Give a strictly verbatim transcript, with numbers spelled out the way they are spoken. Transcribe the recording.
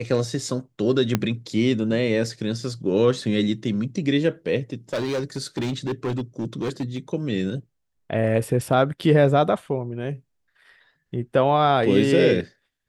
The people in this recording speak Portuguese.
aquela seção toda de brinquedo, né? E as crianças gostam, e ali tem muita igreja perto, e tá ligado que os crentes, depois do culto, gostam de comer, né? É, você sabe que rezar dá fome, né? Então Pois aí é.